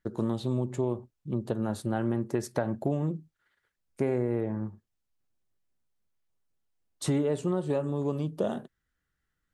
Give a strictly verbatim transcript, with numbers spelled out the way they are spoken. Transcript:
se conoce mucho internacionalmente es Cancún, que sí, es una ciudad muy bonita